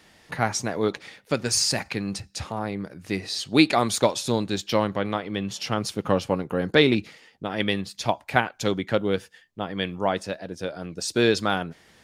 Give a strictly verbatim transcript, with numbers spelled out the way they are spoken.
Podcast Network for the second time this week. I'm Scott Saunders, joined by ninety min's transfer correspondent Graham Bailey, ninety min's top cat Toby Cudworth, ninety min writer, editor, and the Spurs man